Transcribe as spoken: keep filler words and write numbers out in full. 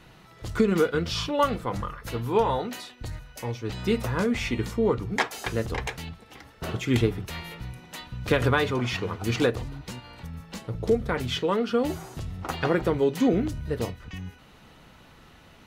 kunnen we een slang van maken. Want als we dit huisje ervoor doen, let op. Dat jullie eens even kijken. Krijgen wij zo die slang. Dus let op. Dan komt daar die slang zo. En wat ik dan wil doen, let op.